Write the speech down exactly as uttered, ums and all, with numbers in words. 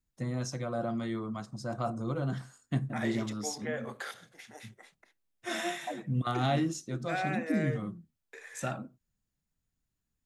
Tem essa galera meio mais conservadora, né? A gente, Digamos porque. assim. Mas eu tô achando Ai, ai. incrível, sabe?